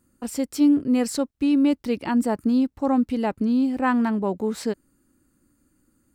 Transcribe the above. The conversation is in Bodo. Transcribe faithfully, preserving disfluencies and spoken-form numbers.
फारसेथिं नेर्सोपपि मेट्रिक आनजादनि फरम फिलापनि रां नांबावगौसो।